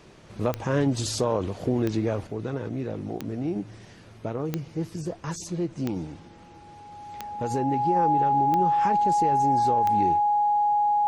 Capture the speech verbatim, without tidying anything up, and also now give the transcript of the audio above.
و پنج سال خون جگر خوردن امیرالمؤمنین برای حفظ اصل دین و زندگی امیرالمؤمنین و هر کسی از این زاویه